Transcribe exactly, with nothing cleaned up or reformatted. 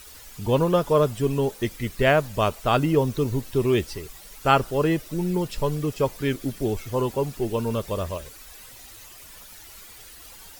গণনা করার জন্য একটি ট্যাব বা তালি অন্তর্ভুক্ত রয়েছে, তারপরে পূর্ণ ছন্দ চক্রের উপ স্বরকম্প গণনা করা হয়।